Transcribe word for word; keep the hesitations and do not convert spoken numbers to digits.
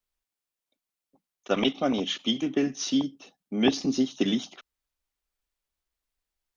Damit man ihr Spiegelbild sieht, müssen sich die Lichtquellen